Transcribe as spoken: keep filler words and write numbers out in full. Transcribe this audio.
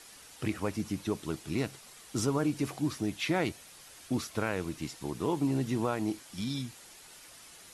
Прихватите теплый плед, заварите вкусный чай, устраивайтесь поудобнее на диване и...